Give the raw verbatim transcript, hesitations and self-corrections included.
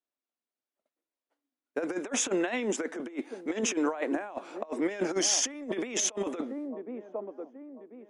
There's some names that could be mentioned right now of men who seem to be some of the